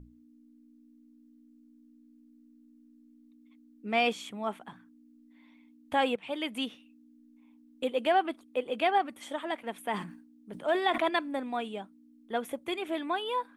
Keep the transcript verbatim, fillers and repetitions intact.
ماشي، موافقة. طيب حل دي. الإجابة بت... الإجابة بتشرح لك نفسها، بتقول لك أنا ابن المية، لو سبتني في المية